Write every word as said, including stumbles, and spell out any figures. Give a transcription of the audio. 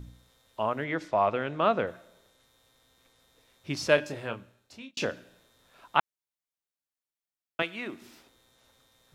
Honor your father and mother. He said to him, Teacher, I my youth